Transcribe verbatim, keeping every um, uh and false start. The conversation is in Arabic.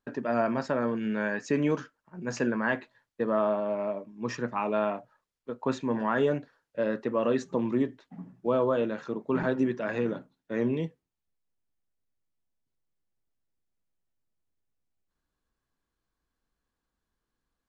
تبقى مثلًا senior على الناس اللي معاك، تبقى مُشرف على قسم معيّن، آآ تبقى رئيس تمريض و، و إلى آخره، كل الحاجات دي بتأهّلك، فاهمني؟